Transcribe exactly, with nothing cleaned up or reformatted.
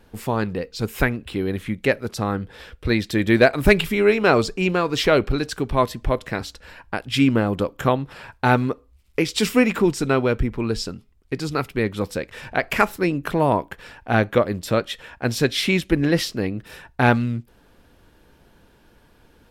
find it. So thank you. And if you get the time, please do do that. And thank you for your emails. Email the show, political party podcast at gmail dot com. Um, it's just really cool to know where people listen. It doesn't have to be exotic. Uh, Kathleen Clark uh, got in touch and said she's been listening... Um,